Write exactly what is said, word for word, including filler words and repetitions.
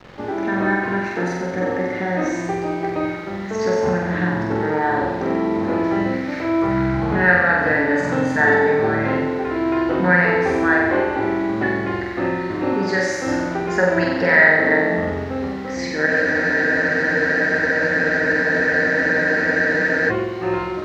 I'm not going to fuss with it because it's just going to have to grow out. Whenever I'm doing this on Saturday morning, mornings, like, you just, it's a weekend and it's your